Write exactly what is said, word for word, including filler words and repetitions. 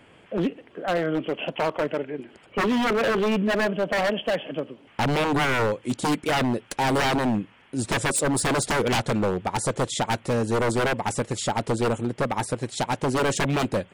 አማንጎ ኢትዮጵያን ጣሊያንን ዝተፈጸሙ ሰለስተ ውዕላት ኣለዉ በ1900 በ1902 በ1908